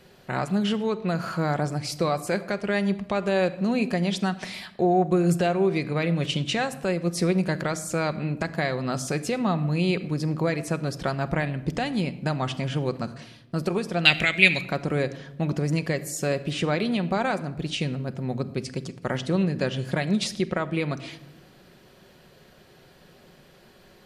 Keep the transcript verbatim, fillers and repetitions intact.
разных животных, о разных ситуациях, в которые они попадают. Ну и, конечно, об их здоровье говорим очень часто. И вот сегодня как раз такая у нас тема. Мы будем говорить, с одной стороны, о правильном питании домашних животных, но, с другой стороны, о проблемах, которые могут возникать с пищеварением по разным причинам. Это могут быть какие-то врожденные, даже хронические проблемы.